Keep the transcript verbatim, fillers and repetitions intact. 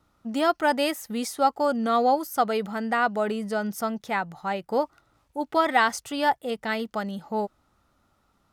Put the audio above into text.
मध्य प्रदेश विश्वको नवौँ सबैभन्दा बढी जनसङ्ख्या भएको उप राष्ट्रिय एकाइ पनि हो।